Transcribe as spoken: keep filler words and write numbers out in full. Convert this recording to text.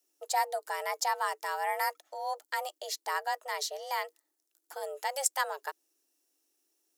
ज्या दुकानाच्या वातावरणांत ऊब आनी इश्टागत नाशिल्ल्यान खंत दिसता म्हाका.